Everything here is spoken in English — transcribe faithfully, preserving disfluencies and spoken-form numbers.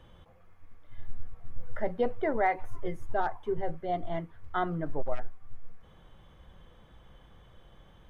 "Caudipteryx" is thought to have been an omnivore.